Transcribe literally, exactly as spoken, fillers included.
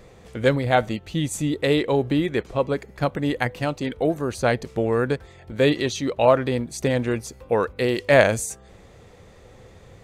Then we have the P C A O B, the Public Company Accounting Oversight Board. They issue auditing standards, or A S.